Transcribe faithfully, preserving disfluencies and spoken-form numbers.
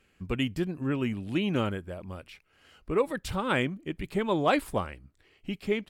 but he didn't really lean on it that much. But over time, it became a lifeline. He came